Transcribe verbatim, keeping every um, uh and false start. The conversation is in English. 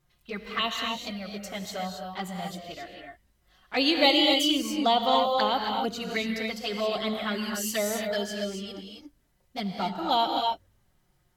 your passion, and your potential as an educator. Are you ready to level up what you bring to the table and how you serve those you lead? Then buckle up.